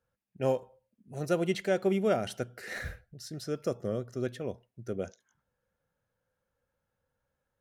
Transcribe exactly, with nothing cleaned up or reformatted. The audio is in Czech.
No, Honza Vodička jako vývojář, tak musím se zeptat, no, jak to začalo u tebe?